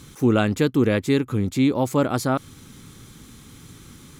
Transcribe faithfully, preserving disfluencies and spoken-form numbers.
फुलांच्या तुऱ्या चेर खंयचीय ऑफर आसा ?